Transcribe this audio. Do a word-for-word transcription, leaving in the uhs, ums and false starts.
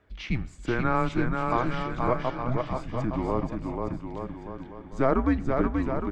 čím scénářem až dva a půl tisíce dolarů. Zároveň, zároveň, zároveň